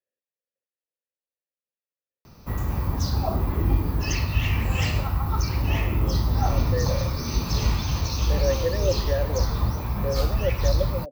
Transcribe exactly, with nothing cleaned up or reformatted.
Pero hay que negociarlo, debemos negociarlo con